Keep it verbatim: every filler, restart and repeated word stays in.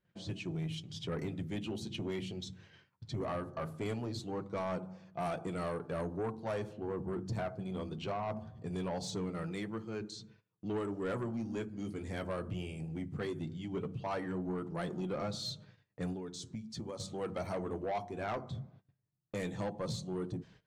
situations, to our individual situations, to our, our families, Lord God, uh, in our, our work life, Lord, where it's happening on the job, and then also in our neighborhoods. Lord, wherever we live, move, and have our being, we pray that you would apply your word rightly to us, and Lord, speak to us, Lord, about how we're to walk it out, and help us, Lord, to